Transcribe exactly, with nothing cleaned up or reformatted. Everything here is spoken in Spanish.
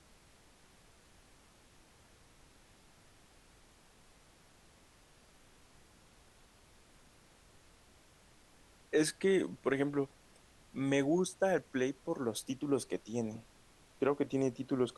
Es que, por ejemplo, me gusta el Play por los títulos que tiene. Creo que tiene títulos